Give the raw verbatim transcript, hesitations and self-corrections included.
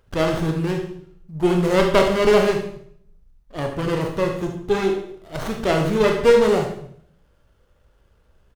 काय शोधणे गोंधळात टाकणारे आहे. आपण रस्ता चुकतोय अशी काळजी वाटते मला.